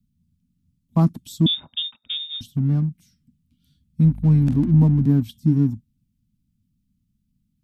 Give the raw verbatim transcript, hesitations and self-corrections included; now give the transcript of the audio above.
Quatro pessoas com instrumentos, incluindo uma mulher vestida de